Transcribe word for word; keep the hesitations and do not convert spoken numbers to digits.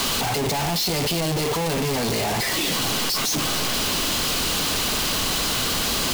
eta Asia ekialdeko herrialdeak.